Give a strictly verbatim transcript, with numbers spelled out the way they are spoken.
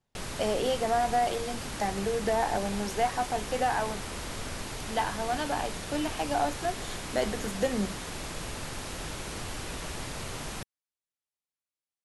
آه، ايه يا جماعة بقى، ايه اللي انتوا بتعملوه ده؟ او انه ازاي حصل كده؟ او لا، هو انا بقت كل حاجة اصلا بقت بتصدمني.